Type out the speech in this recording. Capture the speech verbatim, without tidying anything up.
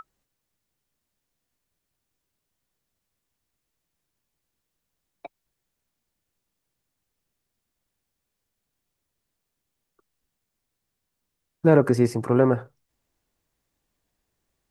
Claro que sí, sin problema.